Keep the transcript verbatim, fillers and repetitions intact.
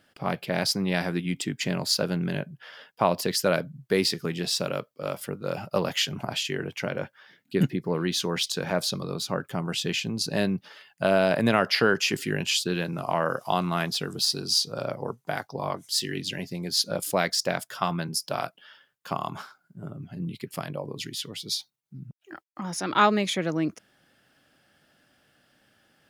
podcast. And yeah, I have the YouTube channel, Seven Minute Politics, that I basically just set up uh, for the election last year to try to give people a resource to have some of those hard conversations. And uh, and then our church, if you're interested in our online services uh, or backlog series or anything, is uh, flagstaff commons dot com. Um, and you could find all those resources. Awesome. I'll make sure to link